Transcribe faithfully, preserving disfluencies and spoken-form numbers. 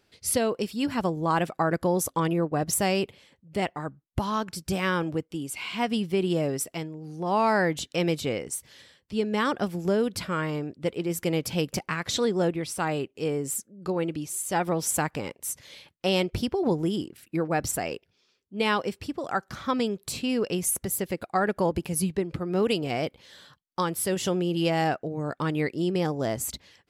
So if you have a lot of articles on your website that are bogged down with these heavy videos and large images, the amount of load time that it is going to take to actually load your site is going to be several seconds, and people will leave your website. Now, if people are coming to a specific article because you've been promoting it on social media or on your email list,